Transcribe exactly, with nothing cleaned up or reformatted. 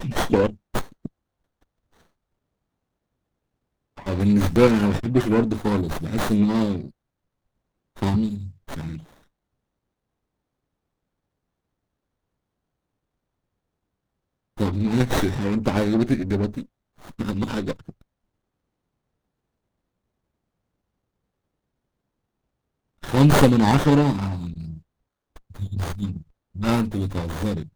بالنسبة لي أنا ما بحبش الورد خالص، بحس إن هو فاهمين يعني. طب ماشي، لو أنت عجبتك إجاباتي أهم حاجة. خمسة من عشرة. لا أنت بتهزري.